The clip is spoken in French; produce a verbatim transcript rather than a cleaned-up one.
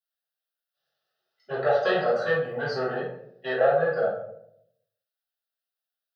Le portail d'entrée du mausolée est orné d'un